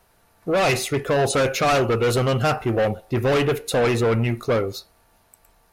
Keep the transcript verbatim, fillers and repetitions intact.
Rice recalls her childhood as an unhappy one, devoid of toys or new clothes.